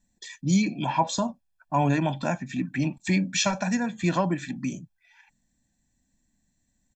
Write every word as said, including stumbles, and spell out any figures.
دي محافظه او زي منطقه في الفلبين، في تحديدا في غرب الفلبين.